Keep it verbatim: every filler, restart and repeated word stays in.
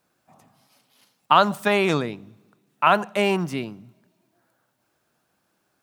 unfailing, unending,